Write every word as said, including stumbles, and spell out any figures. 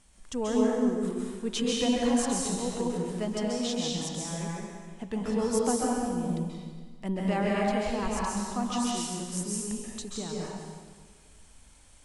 Door move, which he had been accustomed to open for the ventilation of his garret, had been closed by the wind, and the baronet had passed unconsciously from sleep to death.